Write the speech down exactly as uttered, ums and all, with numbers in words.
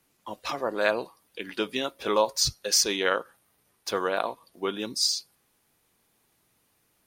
En parallèle, il devient pilote essayeur Tyrrell Williams.